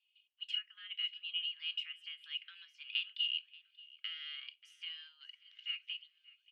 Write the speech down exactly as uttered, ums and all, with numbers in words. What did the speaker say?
We talk a lot about community land trust as like almost an end game. Uh, so the fact that